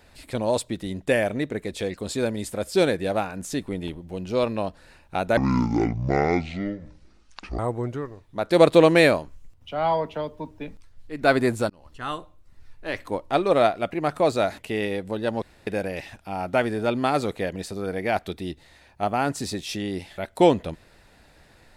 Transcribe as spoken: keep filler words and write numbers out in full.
Sono ospiti interni perché c'è il consiglio di amministrazione di Avanzi, quindi buongiorno a Davide Dalmaso. Ciao, buongiorno. Matteo Bartolomeo. Ciao, ciao a tutti. E Davide Zanoni. Ciao. Ecco, allora la prima cosa che vogliamo chiedere a Davide Dalmaso, che è amministratore delegato di Avanzi, se ci racconta